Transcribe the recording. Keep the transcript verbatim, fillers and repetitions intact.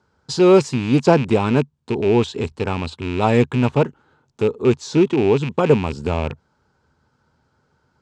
سۄ ٲس ییٖژاہ دیانت تہٕ اوس احترامس لایق نفر تہٕ أتھۍ سۭتۍ اوس بڑٕ مزٕدار۔